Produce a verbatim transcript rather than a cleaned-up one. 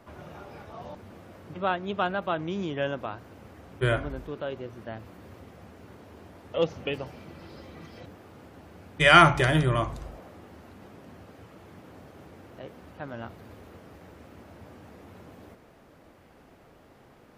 你把你把那把迷你扔了吧，对、啊，能不能多到一点子弹？二十倍的。点啊，点就行了。哎，开门了。